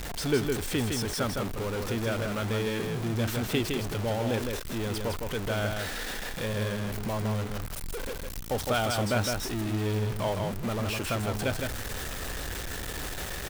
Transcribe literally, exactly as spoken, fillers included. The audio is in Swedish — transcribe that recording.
Absolut, det finns exempel på det tidigare, men det är, det är definitivt inte vanligt i en sport där eh, man ofta är som bäst i ja, mellan tjugofem och trettio.